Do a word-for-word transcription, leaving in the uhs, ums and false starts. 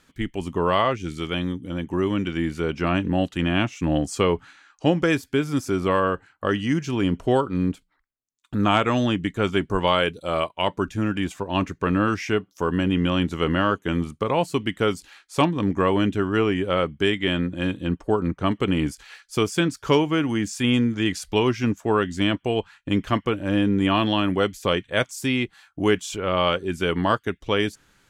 people's garages and then, and then grew into these uh, giant multinationals. So home-based businesses are are hugely important, not only because they provide uh, opportunities for entrepreneurship for many millions of Americans, but also because some of them grow into really uh, big and, and important companies. So since COVID, we've seen the explosion, for example, in, comp- in the online website Etsy, which uh, is a marketplace